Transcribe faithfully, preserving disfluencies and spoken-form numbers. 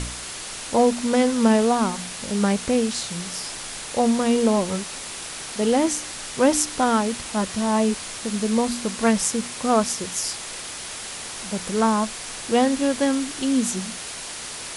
O commend my love and my patience, O my Lord, the less respite had I from the most oppressive crosses, but love rendered them easy.